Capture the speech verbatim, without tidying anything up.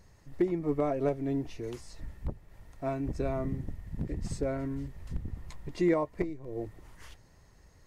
beam of about eleven inches, and um, it's um, a G R P hull.